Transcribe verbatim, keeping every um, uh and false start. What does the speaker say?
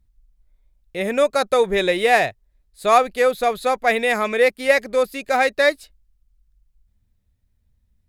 एहनो कतहु भेलैए? सभ केओ सबसँ पहिने हमरे किएक दोषी कहैत अछि?